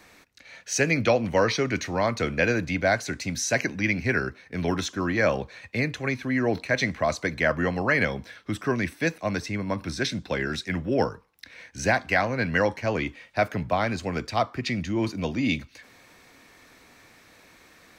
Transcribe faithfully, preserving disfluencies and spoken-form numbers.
Sending Dalton Varsho to Toronto netted the D-backs their team's second leading hitter in Lourdes Gurriel and twenty-three-year-old catching prospect Gabriel Moreno, who's currently fifth on the team among position players in W A R. Zach Gallen and Merrill Kelly have combined as one of the top pitching duos in the league,